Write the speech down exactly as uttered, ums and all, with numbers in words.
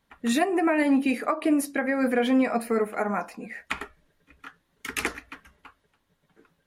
"Rzędy maleńkich okien sprawiały wrażenie otworów armatnych."